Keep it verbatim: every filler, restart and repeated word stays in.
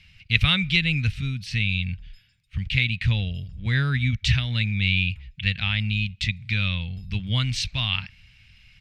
if I'm getting the food scene from Katie Cole, where are you telling me that I need to go? The one spot